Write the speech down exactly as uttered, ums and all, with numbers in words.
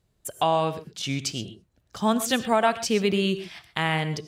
of duty. Constant productivity and